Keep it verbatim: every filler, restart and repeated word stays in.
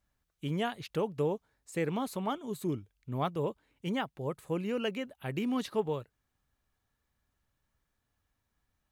ᱤᱧᱟᱹᱜ ᱥᱴᱚᱠ ᱫᱚ ᱥᱮᱨᱢᱟ ᱥᱚᱢᱟᱱ ᱩᱥᱩᱞ ᱾ ᱱᱚᱶᱟ ᱫᱚ ᱤᱧᱟᱹᱜ ᱯᱳᱨᱴᱯᱷᱳᱞᱤᱭᱳ ᱞᱟᱹᱜᱤᱫ ᱟᱹᱰᱤ ᱢᱚᱡ ᱠᱷᱚᱵᱚᱨ ᱾